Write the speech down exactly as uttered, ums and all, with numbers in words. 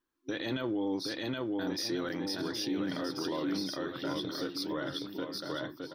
The inner walls, the inner walls and ceilings were hewn or clogged or square.